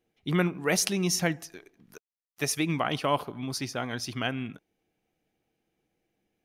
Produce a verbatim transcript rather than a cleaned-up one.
ich meine, Wrestling ist halt, deswegen war ich auch, muss ich sagen, als ich meinen